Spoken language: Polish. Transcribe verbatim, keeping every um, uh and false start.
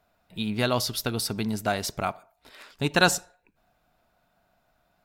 I wiele osób z tego sobie nie zdaje sprawy. No i teraz